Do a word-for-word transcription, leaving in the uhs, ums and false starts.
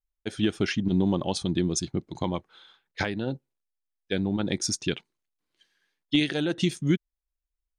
vier verschiedene Nummern aus von dem, was ich mitbekommen habe. Keine der Nummern existiert. Gehe relativ wütend